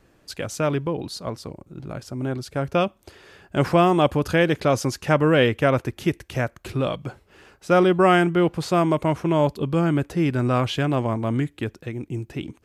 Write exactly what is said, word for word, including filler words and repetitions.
ska Sally Bowles, alltså Liza Minnellis karaktär, en stjärna på tredjeklassens cabaret kallat The Kit Kat Club. Sally och Brian bor på samma pensionat och börjar med tiden lära känna varandra mycket intimt.